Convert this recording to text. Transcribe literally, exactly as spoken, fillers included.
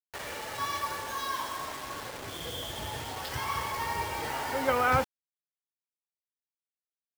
There you go, Ash.